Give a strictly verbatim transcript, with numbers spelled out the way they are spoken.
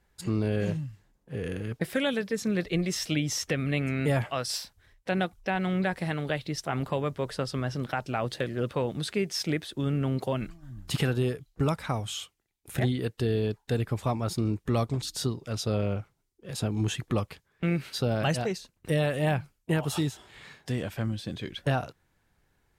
Sådan, øh, øh, jeg føler lidt, det er sådan lidt indie sleaze-stemningen ja. også. Der er, nok, der er nogen, der kan have nogle rigtig stramme cowboybukser, som er sådan ret lavtælket på. Måske et slips uden nogen grund. De kalder det Blockhouse, fordi ja. at, øh, da det kom frem, var sådan bloggens tid, altså, altså musikblog. Mm. Så, MySpace? Ja, ja, ja, ja oh, præcis. Det er fandme sindssygt. Ja.